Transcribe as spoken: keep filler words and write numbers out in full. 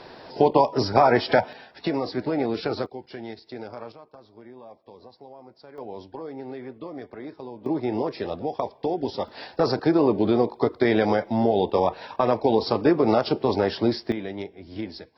Фото згарища. Втім, на світлині лише закопчені стіни гаража та згоріле авто. За словами Царьова, озброєні невідомі приїхали о другій ночі на двох автобусах та закидали будинок коктейлями Молотова. А навколо садиби начебто знайшли стріляні гільзи.